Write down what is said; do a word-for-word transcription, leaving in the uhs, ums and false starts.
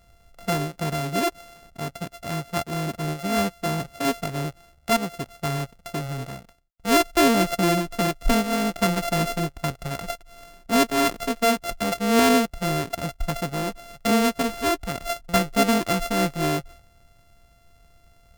Santorelli, uh, hotline on zero four three seven, seven six five, two hundred. You've been listening to the Kindling Conversations podcast. We'd like to reach as many parents as possible, and you can help us by giving us a review.